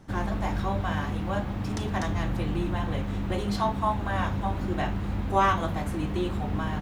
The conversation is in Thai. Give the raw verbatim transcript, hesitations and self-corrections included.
ค่ะตั้งแต่เข้ามาอิงว่าที่นี่พนักงานเฟรนลี่มากเลยและอิงชอบห้องมากห้องคือแบบกว้างแล้วแฟซิลิตี้ครบมาก